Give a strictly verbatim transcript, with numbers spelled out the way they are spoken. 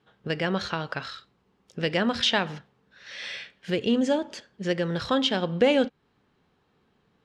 וגם אחר כך, וגם עכשיו. ועם זאת, זה גם נכון שהרבה יותר